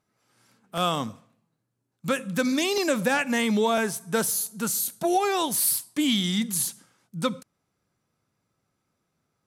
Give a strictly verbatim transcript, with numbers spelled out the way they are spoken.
Um, but the meaning of that name was the, the spoil speeds the